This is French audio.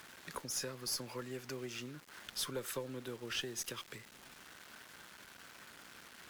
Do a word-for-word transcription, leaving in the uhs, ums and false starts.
et conserve son relief d'origine sous la forme de rochers escarpés.